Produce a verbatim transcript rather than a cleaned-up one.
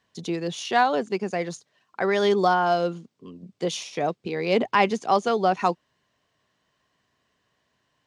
to do this show is because I just I really love this show, period. I just also love how